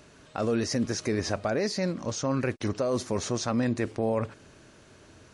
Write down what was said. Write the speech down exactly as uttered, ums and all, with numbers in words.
adolescentes que desaparecen o son reclutados forzosamente por